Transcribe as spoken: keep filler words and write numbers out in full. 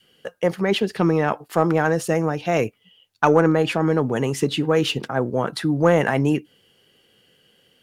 information was coming out from Giannis saying like, hey, I want to make sure I'm in a winning situation. I want to win. I need